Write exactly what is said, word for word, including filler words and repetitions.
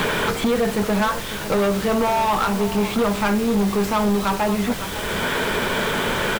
tir, et cetera. Euh, vraiment avec les filles en famille, donc ça on n'aura pas du tout.